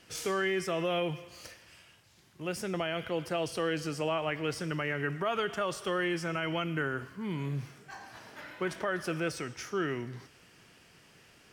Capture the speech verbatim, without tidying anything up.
stories, although listen to my uncle tell stories is a lot like listen to my younger brother tell stories, and I wonder, hmm, which parts of this are true?